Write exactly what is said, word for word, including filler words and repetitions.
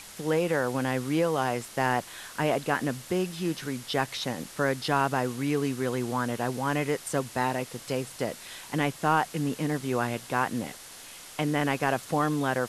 later when I realized that I had gotten a big, huge rejection for a job I really, really wanted. I wanted it so bad I could taste it. And I thought in the interview I had gotten it. And then I got a form letter